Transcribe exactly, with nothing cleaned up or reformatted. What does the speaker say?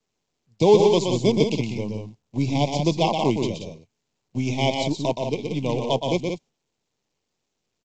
those of us within the kingdom, we have to look out for each other. We have to uplift, you know, uplift